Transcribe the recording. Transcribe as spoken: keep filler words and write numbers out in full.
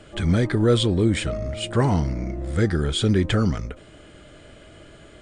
to make a resolution, strong, vigorous, and determined.